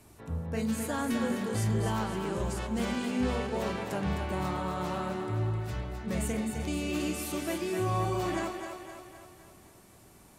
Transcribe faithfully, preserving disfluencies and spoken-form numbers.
Pensando en tus labios me dio por cantar, me sentí superior a